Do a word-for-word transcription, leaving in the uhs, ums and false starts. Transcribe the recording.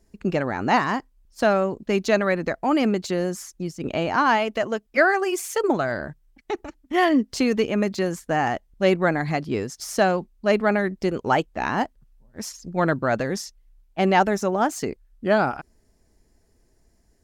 You can get around that. So they generated their own images using A I that look eerily similar to the images that Blade Runner had used. So Blade Runner didn't like that, of course, Warner Brothers, and now there's a lawsuit. Yeah.